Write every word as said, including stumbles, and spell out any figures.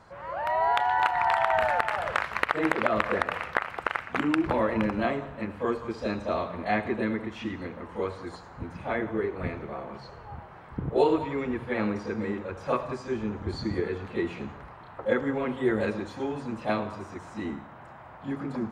Think about that. You are in the ninth and first percentile in academic achievement across this entire great land of ours. All of you and your families have made a tough decision to pursue your education. Everyone here has the tools and talent to succeed. You can do